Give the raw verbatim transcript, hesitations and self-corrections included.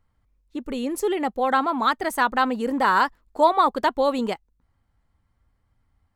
இப்படி இன்சுலின போடாம மாத்திரை சாப்பிடாம இருந்தா கோமாவுக்கு தான் போவீங்க.